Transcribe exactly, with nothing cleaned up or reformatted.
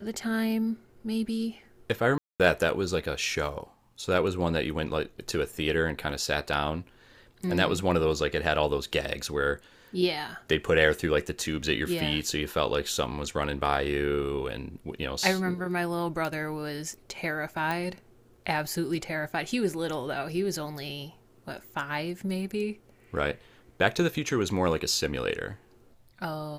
the time, maybe. If I remember that, that was like a show. So that was one that you went like to a theater and kind of sat down. And mm. that was one of those, like, it had all those gags where yeah, they put air through like the tubes at your yeah. feet, so you felt like something was running by you. And, you know, I remember my little brother was terrified, absolutely terrified. He was little though. He was only, what, five maybe? Right. Back to the Future was more like a simulator. Oh.